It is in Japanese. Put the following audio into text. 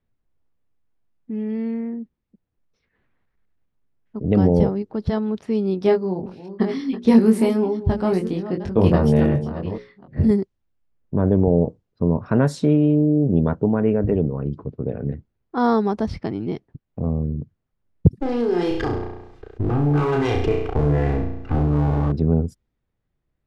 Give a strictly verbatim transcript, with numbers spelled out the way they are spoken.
うーん。そっか。じゃあ、でも、おいこちゃんもついにギャグを、ギャグ戦を高めていくそう時が来たのだね。か。まあでも、その話にまとまりが出るのはいいことだよね。ああ、まあ確かにね。うん。そういうのはいいかも。漫画はね、結構ね、あのー自分